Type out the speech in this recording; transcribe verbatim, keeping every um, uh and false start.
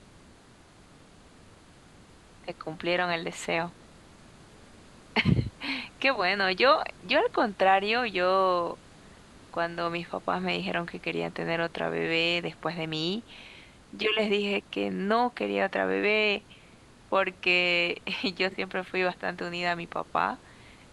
Te cumplieron el deseo. Qué bueno, yo, yo al contrario, yo cuando mis papás me dijeron que querían tener otra bebé después de mí, yo les dije que no quería otra bebé porque yo siempre fui bastante unida a mi papá.